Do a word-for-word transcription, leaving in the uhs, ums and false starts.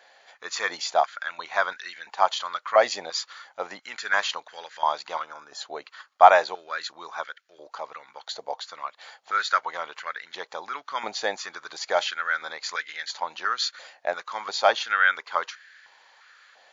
It's heady stuff, and we haven't even touched on the craziness of the international qualifiers going on this week. But as always, we'll have it all covered on Box to Box tonight. First up, we're going to try to inject a little common sense into the discussion around the next leg against Honduras and the conversation around the coach.